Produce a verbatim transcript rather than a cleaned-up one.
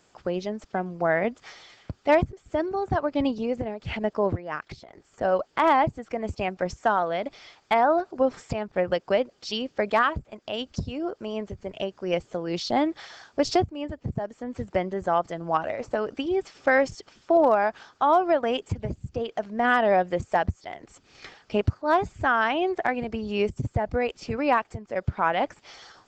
equations from words, there are some symbols that we're going to use in our chemical reactions. So S is going to stand for solid, L will stand for liquid, G for gas, and A Q means it's an aqueous solution, which just means that the substance has been dissolved in water. So these first four all relate to the state of matter of the substance. Okay, plus signs are going to be used to separate two reactants or products.